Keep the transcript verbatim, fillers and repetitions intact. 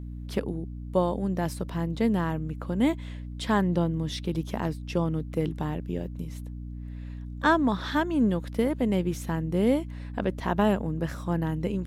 که او با اون دست و پنجه نرم میکنه چندان مشکلی که از جان و دل بر بیاد نیست. اما همین نکته به نویسنده و به تبع اون به خواننده این